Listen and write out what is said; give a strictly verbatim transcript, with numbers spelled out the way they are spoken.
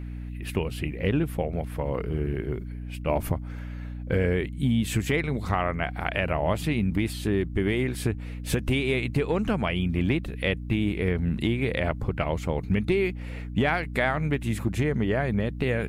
stort set alle former for øh, stoffer. Øh, I Socialdemokraterne er der også en vis øh, bevægelse, så det, det undrer mig egentlig lidt, at det øh, ikke er på dagsordenen. Men det, jeg gerne vil diskutere med jer i nat, det er,